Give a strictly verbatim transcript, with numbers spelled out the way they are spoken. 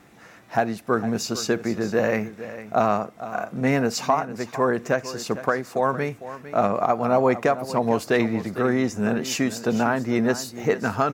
Hattiesburg, Mississippi today. Uh, uh, man, it's hot in Victoria, Texas, so pray for me. Uh, I, when I wake up, it's almost eighty degrees, and then it shoots to ninety, and it's hitting one hundred.